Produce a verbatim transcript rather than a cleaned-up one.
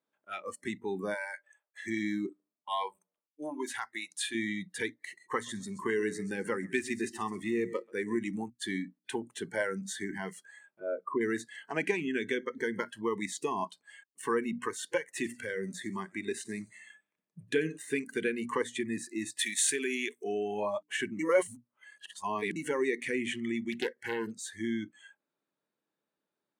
uh, of people there who are always happy to take questions and queries, and they're very busy this time of year, but they really want to talk to parents who have uh, queries. And again, you know, go, going back to where we start, for any prospective parents who might be listening, don't think that any question is, is too silly or shouldn't be relevant. I very occasionally we get parents who